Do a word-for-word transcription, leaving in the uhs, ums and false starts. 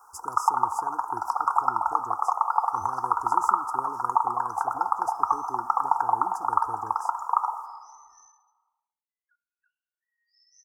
discuss some of Summit Group's upcoming projects and how they're positioned to elevate the lives of not just the people that buy into their projects,